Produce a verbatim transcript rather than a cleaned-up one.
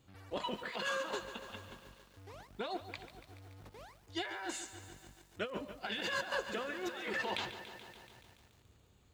No! Yes! No! I just don't even